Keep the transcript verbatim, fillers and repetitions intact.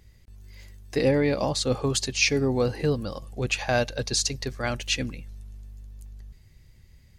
The area also hosted Sugarwell Hill Mill, which had a distinctive round chimney.